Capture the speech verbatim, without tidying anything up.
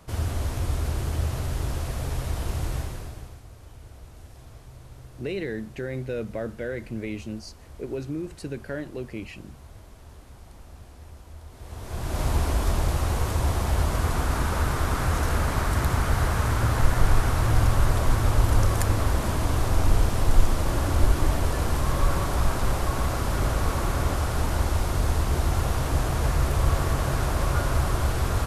Later, during the barbaric invasions, it was moved to the current location.